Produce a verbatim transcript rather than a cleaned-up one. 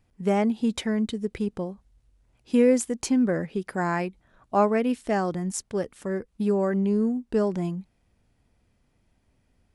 Then he turned to the people. "Here is the timber," he cried, "already felled and split for your new building."